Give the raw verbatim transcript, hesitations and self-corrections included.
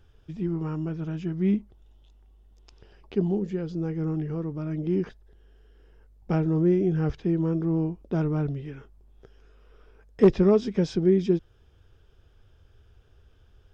دیدی به محمد رجبی که موجی از نگرانی ها رو برانگیخت، برنامه این هفته من رو در بر میگیرن. اعتراض کسبه